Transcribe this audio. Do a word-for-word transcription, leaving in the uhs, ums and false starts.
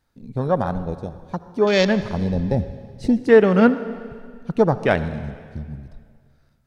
경우가 많은 거죠. 학교에는 다니는데 실제로는 학교 밖에 아닌 경우입니다.